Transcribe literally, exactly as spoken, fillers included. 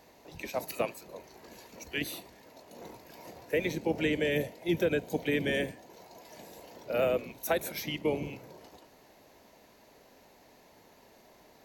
nicht geschafft zusammenzukommen. Sprich, technische Probleme, Internetprobleme, ähm, Zeitverschiebung,